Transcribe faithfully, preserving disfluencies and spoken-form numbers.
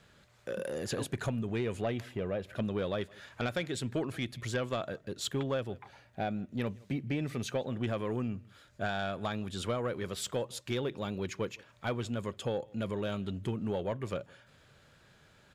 It's, it's become the way of life here, right? It's become the way of life, and I think it's important for you to preserve that at, at school level. Um, you know, be, being from Scotland, we have our own uh, language as well, right? We have a Scots Gaelic language, which I was never taught, never learned, and don't know a word of it.